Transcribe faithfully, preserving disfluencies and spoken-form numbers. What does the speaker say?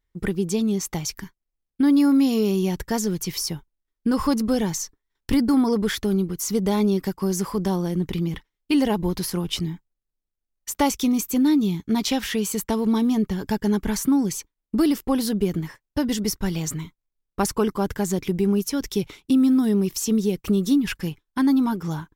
Провидение Стаська. Ну не умею я отказывать, и всё. Ну хоть бы раз. Придумала бы что-нибудь, свидание какое захудалое, например, или работу срочную. Стаськины стенания, начавшиеся с того момента, как она проснулась, были в пользу бедных, то бишь бесполезны. Поскольку отказать любимой тётке, именуемой в семье княгинюшкой, она не могла.